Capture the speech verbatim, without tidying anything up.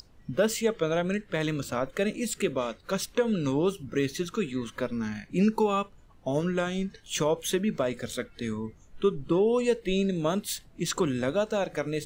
दस या पंद्रह मिनट पहले मसाज करें। इसके बाद कस्टम नोज ब्रेसेस को यूज करना है। इनको आप ऑनलाइन शॉप से भी बाई कर सकते हो। तो दो या तीन मंथ्स इसको लगातार करने